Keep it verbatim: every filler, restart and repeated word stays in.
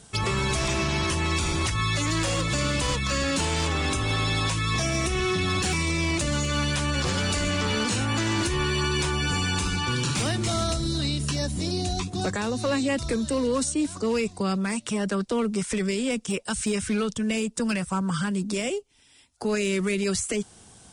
Pakalofa jatkem tulu osif kowe kwa make ado tolge freveia ke afia filotunei tungane famahani gay koe radio station